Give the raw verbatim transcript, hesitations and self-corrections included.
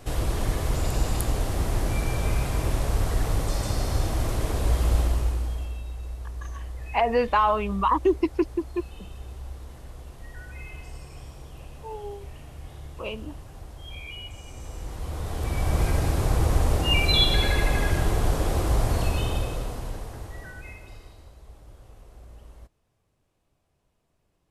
Eso está muy mal. Bueno.